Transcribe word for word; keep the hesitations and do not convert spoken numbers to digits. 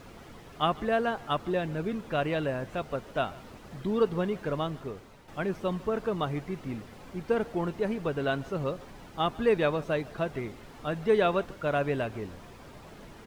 आपल्याला आपल्या नवीन कार्यालयाचा पत्ता, दूरध्वनी क्रमांक आणि संपर्क माहितीतील इतर कोणत्याही बदलांसह आपले व्यावसायिक खाते अद्ययावत करावे लागेल.